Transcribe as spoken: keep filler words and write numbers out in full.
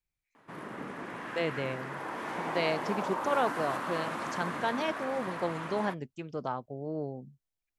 네네. 근데 되게 좋더라고요. 그 잠깐 해도 뭔가 운동한 느낌도 나고.